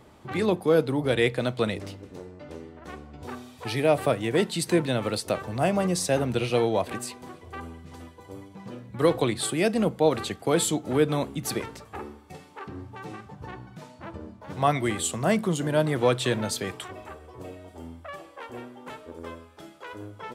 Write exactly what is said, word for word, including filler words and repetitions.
bilo koja druga reka na planeti. Žirafa je već istrebljena vrsta u najmanje sedam država u Africi. Brokoli su jedino povrće koje su ujedno i cvet. Mangoji su najkonzumiranije voće na svetu.